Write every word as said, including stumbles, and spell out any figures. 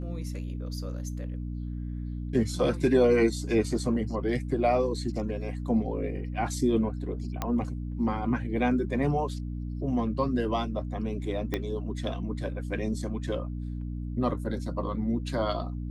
muy seguido Soda Stereo. Sí, Soda Stereo es, es eso mismo. De este lado sí también es como eh, ha sido nuestro eslabón más, más, más grande. Tenemos un montón de bandas también que han tenido mucha, mucha referencia, mucha, no referencia, perdón, mucha